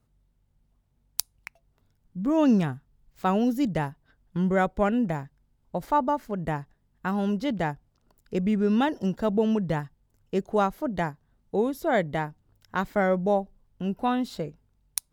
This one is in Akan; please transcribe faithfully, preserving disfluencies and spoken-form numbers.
Bronya, Fahunzi da, Mbrapɔn da, Ɔfabafo da, Ahomgye da, Ebibiman Nkabomu da, Ekuafo da, Owusɔre da, Afarebɔ, Nkɔmhyɛ.